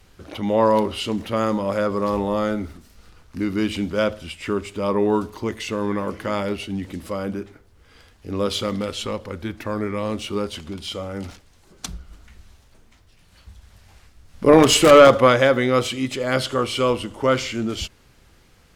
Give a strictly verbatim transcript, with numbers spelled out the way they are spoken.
Tomorrow sometime I'll have it online, new vision baptist church dot org. Click Sermon Archives and you can find it. Unless I mess up, I did turn it on, so that's a good sign. But I want to start out by having us each ask ourselves a question this